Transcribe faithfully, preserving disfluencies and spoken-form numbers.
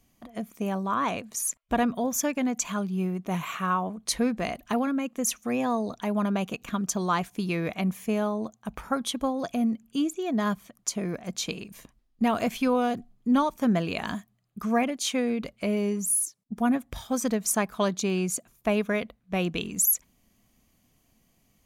of their lives. But I'm also going to tell you the how-to bit. I want to make this real. I want to make it come to life for you and feel approachable and easy enough to achieve. Now, if you're not familiar, gratitude is one of positive psychology's favorite babies.